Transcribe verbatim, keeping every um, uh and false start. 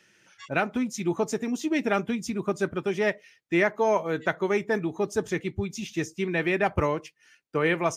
Rantující důchodce, ty musí být rantující důchodce, protože ty jako takovej ten důchodce překypující štěstím, nevěda proč, to je vlastně